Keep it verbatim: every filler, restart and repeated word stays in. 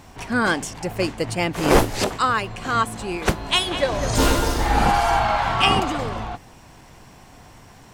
Can't defeat the champion. I cast you. Angel! Angel!